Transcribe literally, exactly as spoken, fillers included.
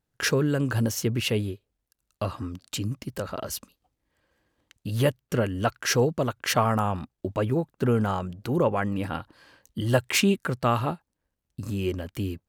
क्षोल्लङ्घनस्य विषये अहं चिन्तितः अस्मि, यत्र लक्षोपलक्षाणाम् उपयोक्तॄणां दूरवाण्यः लक्ष्यीकृताः, येन ते